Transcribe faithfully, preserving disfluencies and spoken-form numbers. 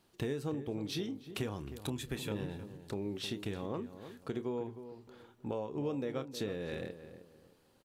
대선 동시 개헌, 동시 패션, 네, 동시 개헌, 그리고 뭐 의원 내각제